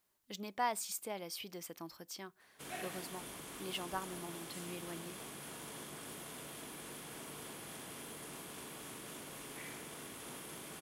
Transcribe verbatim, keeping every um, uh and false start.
Je n'ai pas assisté à la suite de cet entretien. Heureusement, les gendarmes m'en ont tenu éloigné.